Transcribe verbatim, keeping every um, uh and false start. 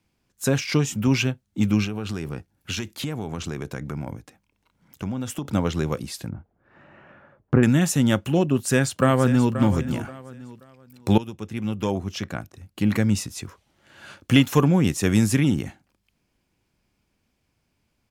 Це щось дуже і дуже важливе, життєво важливе, так би мовити. Тому наступна важлива істина. Принесення плоду – це справа не одного дня. Плоду потрібно довго чекати, кілька місяців. Плід формується, він зріє.